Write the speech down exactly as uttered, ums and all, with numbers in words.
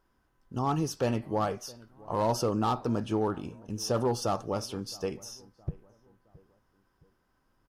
Non-Hispanic whites are also not the majority in several southwestern states.